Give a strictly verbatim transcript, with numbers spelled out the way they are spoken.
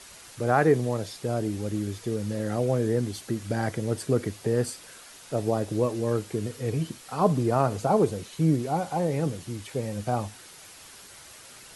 But I didn't want to study what he was doing there. I wanted him to speak back and let's look at this of like what worked. And, and he, I'll be honest, I was a huge, I, I am a huge fan of how